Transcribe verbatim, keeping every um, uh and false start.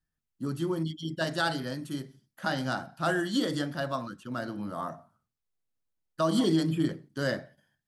有机会你可以带家里人去看一看，它是夜间开放的清迈动物园儿到夜间去，对，